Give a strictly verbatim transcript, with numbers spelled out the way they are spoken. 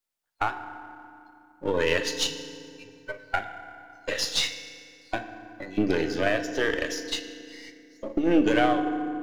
tá? Oeste, então, tá? Este, tá? Em inglês, Wester, Este. Um grau